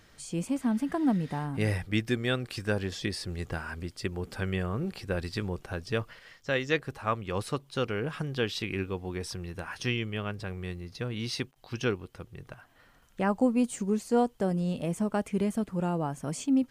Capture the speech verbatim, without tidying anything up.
새삼 생각납니다. 예, 믿으면 기다릴 수 있습니다. 믿지 못하면 기다리지 못하죠. 자, 이제 그 다음 여섯 절을 한 절씩 읽어보겠습니다. 아주 유명한 장면이죠. 이십구 절부터입니다. 야곱이 죽을 쑤었더니 에서가 들에서 돌아와서 심히